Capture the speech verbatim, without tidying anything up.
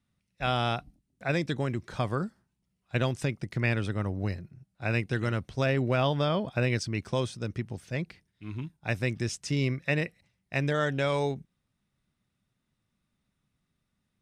Uh, I think they're going to cover. I don't think the Commanders are going to win. I think they're going to play well, though. I think it's going to be closer than people think. Mm-hmm. I think this team, and it, and there are no